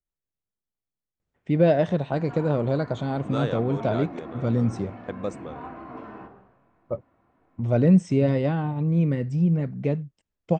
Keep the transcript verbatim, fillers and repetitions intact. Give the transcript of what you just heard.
في بقى اخر حاجه كده هقولها لك عشان عارف ان لا انا يا عم قول طولت لي عادي، عليك. انا فالنسيا. احب اسمع يعني. ف- فالنسيا يعني مدينه بجد